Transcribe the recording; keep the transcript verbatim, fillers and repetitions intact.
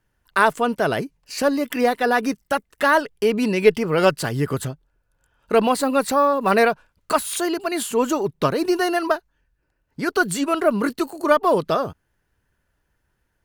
आफन्तलाई शल्यक्रियाका लागि तत्काल AB negative रगत चाहिएको छ र मसँग छ भनेर कसैले पनि सोझो उत्तरै दिँदैनन् बा? यो त जीवन र मृत्युको कुरा पो हो त!